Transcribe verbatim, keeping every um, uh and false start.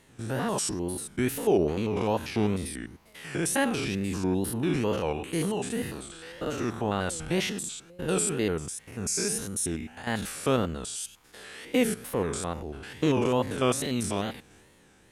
The house rules before your joins you. Establishing these rules will is not difficult, but requires patience, perseverance, consistency, and firmness. If, for example, your dog does things like